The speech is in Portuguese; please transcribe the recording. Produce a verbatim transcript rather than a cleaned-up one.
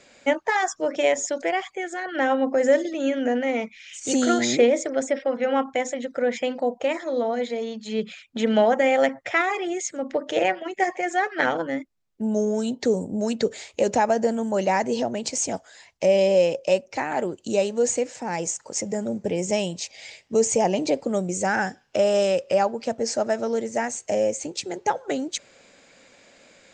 Tentasse, porque é super artesanal, uma coisa linda, né? E Sim, crochê, se você for ver uma peça de crochê em qualquer loja aí de, de moda, ela é caríssima, porque é muito artesanal, né? muito, muito. Eu tava dando uma olhada e realmente assim, ó, é, é caro. E aí você faz, você dando um presente, você além de economizar, é, é algo que a pessoa vai valorizar é, sentimentalmente.